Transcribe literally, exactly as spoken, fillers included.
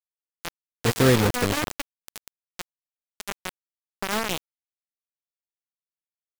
Make the radio station.